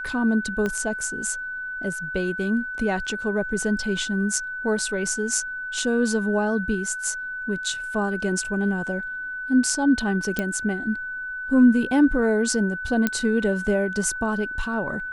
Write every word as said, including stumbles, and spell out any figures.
common to both sexes, as bathing, theatrical representations, horse races, shows of wild beasts, which fought against one another, and sometimes against men, whom the emperors in the plenitude of their despotic power